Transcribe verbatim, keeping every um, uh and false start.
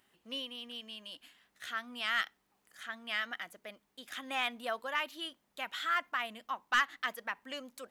นี่นี่นี่นี่นี่ครั้งเนี้ยครั้งเนี้ยมันอาจจะเป็นอีกคะแนนเดียวก็ได้ที่แกพลาดไปนึกออกปะอาจจะแบบลืมจุด